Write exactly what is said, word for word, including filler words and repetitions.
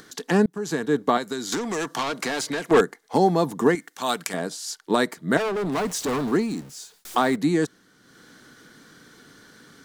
And presented by the Zoomer Podcast Network, home of great podcasts like Marilyn Lightstone Reads, Ideas...